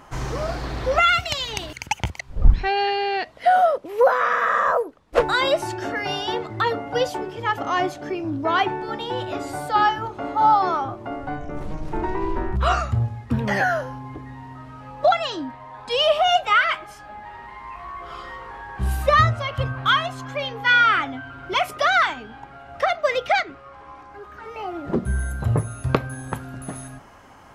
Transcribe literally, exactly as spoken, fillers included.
Granny! Hey. Wow! Ice cream! I wish we could have ice cream, right, Bonnie? It's so hot. Bonnie, do you hear that? Sounds like an ice cream van. Let's go. Come, Bonnie, come. I'm coming.